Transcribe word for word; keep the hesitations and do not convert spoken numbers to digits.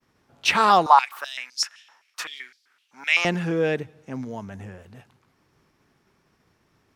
childlike things to manhood and womanhood.